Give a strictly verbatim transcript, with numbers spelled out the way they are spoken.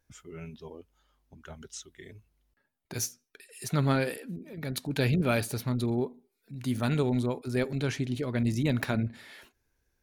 erfüllen soll, um damit zu gehen. Das ist nochmal ein ganz guter Hinweis, dass man so die Wanderung so sehr unterschiedlich organisieren kann.